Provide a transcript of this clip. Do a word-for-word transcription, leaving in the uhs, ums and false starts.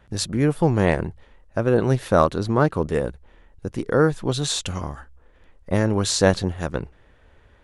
This beautiful man evidently felt, as Michael did, that the earth was a star and was set in heaven.